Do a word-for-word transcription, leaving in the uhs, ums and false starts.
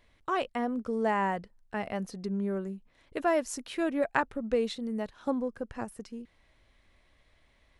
"I am glad," I answered demurely, "if I have secured your approbation in that humble capacity."